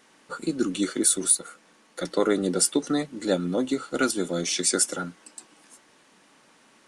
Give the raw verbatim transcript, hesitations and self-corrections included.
и других ресурсов, которые недоступны для многих развивающихся стран.